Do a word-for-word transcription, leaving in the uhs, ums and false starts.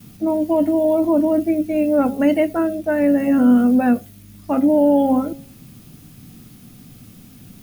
น้องขอโทษ ขอโทษจริง ๆ แบบไม่ได้ตั้งใจเลยอะ แบบขอโทษ